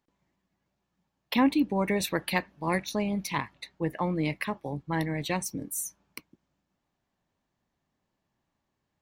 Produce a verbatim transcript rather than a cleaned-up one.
County borders were kept largely intact, with only a couple minor adjustments.